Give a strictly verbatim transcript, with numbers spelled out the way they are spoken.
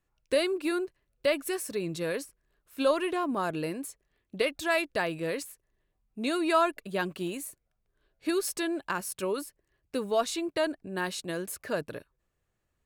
تٔمۍ گِیُونٛد ٹیگزس rangers, Florida مارلنز، Detroit tigers, New York ینکیز، Houston ایسٹروز تہٕ Washington nationals خٲطرٕ۔